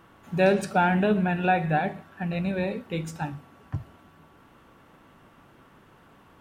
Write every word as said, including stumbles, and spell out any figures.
They'll squander men like that, and anyway it takes time.